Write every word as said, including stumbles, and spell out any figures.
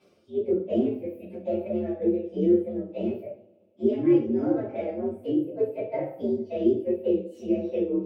que tu pensa, se tu pensa a mesma coisa que eu, se não pensa. E é mais nova, cara, não sei se você tá ciente aí, se você já chegou